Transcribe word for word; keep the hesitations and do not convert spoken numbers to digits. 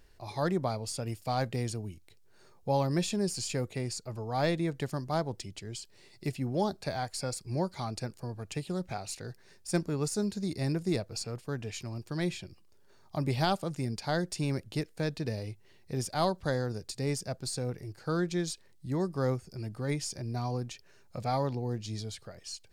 a Hardy Bible study five days a week. While our mission is to showcase a variety of different Bible teachers, if you want to access more content from a particular pastor, simply listen to the end of the episode for additional information. On behalf of the entire team at Get Fed Today, it is our prayer that today's episode encourages your growth in the grace and knowledge of our Lord Jesus Christ.